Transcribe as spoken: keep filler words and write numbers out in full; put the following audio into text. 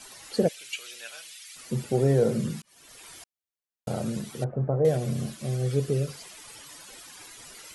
C'est la culture générale. On pourrait euh, euh, la comparer à un, à un G P S.